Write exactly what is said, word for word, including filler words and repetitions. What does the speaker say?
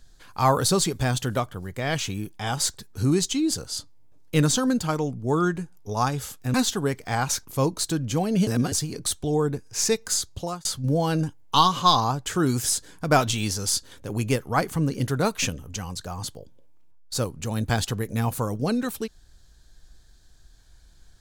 Our associate pastor, Doctor Rick Ashe, asked, who is Jesus? In a sermon titled Word, Life, and Pastor Rick asked folks to join him as he explored six plus one aha truths about Jesus that we get right from the introduction of John's Gospel. So join Pastor Rick now for a wonderfully